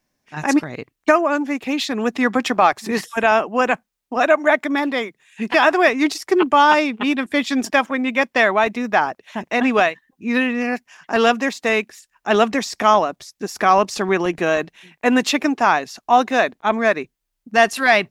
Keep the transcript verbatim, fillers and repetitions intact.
That's I mean, great. Go on vacation with your Butcher Box is what uh, what what I'm recommending. Yeah, other way, you're just going to buy meat and fish and stuff when you get there. Why do that? Anyway, you, I love their steaks. I love their scallops. The scallops are really good. And the chicken thighs, all good. I'm ready. That's right.